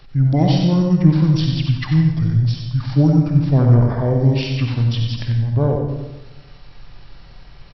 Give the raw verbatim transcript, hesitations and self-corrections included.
You must learn the differences between things before you can find out how those differences came about.